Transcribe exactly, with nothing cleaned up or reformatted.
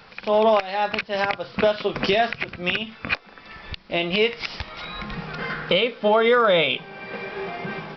Total, I happen to have a special guest with me, and it's eight four eight.